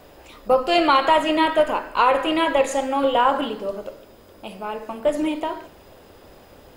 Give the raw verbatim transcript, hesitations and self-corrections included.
ભક્તોએ માતાજીના તથા આરતીના દર્શનનો લાભ લીધો હતો. અહેવાલ પંકજ મહેતા.